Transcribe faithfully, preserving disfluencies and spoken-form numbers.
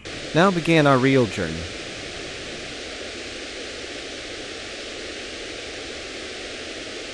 Now began our real journey.